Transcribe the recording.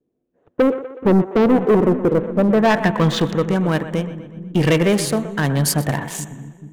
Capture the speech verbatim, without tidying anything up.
compara la resurrección de Daka con su propia muerte y regreso años atrás.